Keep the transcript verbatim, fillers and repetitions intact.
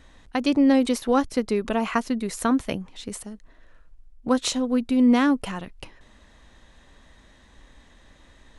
I didn't know just what to do, but I had to do something, she said. What shall we do now, Kadok?